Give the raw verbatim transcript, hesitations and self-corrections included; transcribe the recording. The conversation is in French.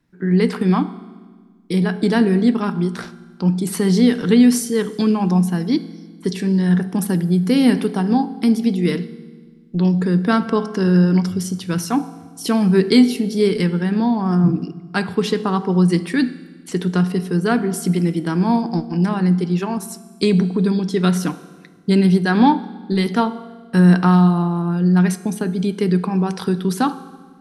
L'être humain, il a, il a le libre arbitre. Donc, il s'agit de réussir ou non dans sa vie. C'est une responsabilité totalement individuelle. Donc, euh, peu importe euh, notre situation, si on veut étudier et vraiment euh, accrocher par rapport aux études, c'est tout à fait faisable si bien évidemment on a l'intelligence et beaucoup de motivation. Bien évidemment, l'État euh, a la responsabilité de combattre tout ça,